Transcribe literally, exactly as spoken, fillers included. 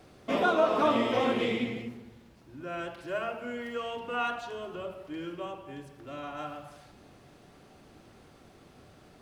Let every old bachelor fill up his glass.